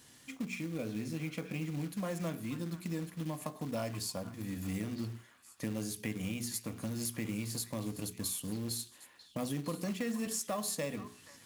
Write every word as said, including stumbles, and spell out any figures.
Contigo, às vezes a gente aprende muito mais na vida do que dentro de uma faculdade, sabe? Vivendo, tendo as experiências, trocando as experiências com as outras pessoas. Mas o importante é exercitar o cérebro.